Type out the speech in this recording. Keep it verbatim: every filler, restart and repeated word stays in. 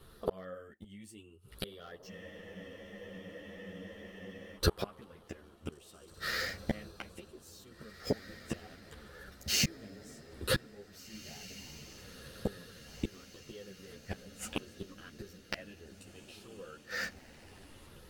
are using A I to populate their, their site. And I think it's super important that humans kind of oversee that. You know, at the end of the day, kind of you know, act as an editor to make sure